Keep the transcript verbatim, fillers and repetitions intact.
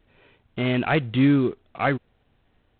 And I do, I